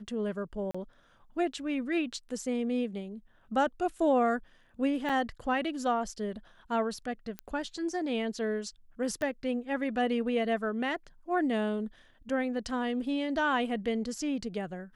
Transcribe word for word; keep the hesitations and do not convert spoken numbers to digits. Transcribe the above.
to Liverpool, which we reached the same evening, but before we had quite exhausted our respective questions and answers respecting everybody we had ever met or known during the time he and I had been to sea together.